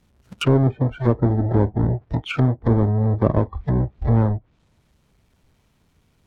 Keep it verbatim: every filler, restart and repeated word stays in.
Zaczęło mi się przewracać w głowie. Patrzyłem poza nim za okno. Miałem